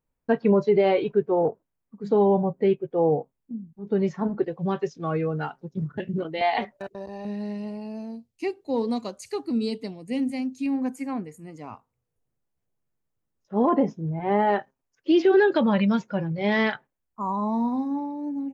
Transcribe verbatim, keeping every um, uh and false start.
な気持ちで行くと、服装を持っていくと、うん。本当に寒くて困ってしまうような時もあるので、へえ。結構なんか近く見えても全然気温が違うんですね、じゃあ。そうですね。スキー場なんかもありますからね。ああ、なる